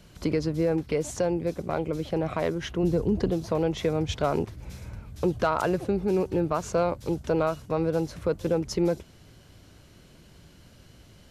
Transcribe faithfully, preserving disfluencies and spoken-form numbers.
Also wir haben gestern, wir waren glaube ich eine halbe Stunde unter dem Sonnenschirm am Strand und da alle fünf Minuten im Wasser und danach waren wir dann sofort wieder am Zimmer.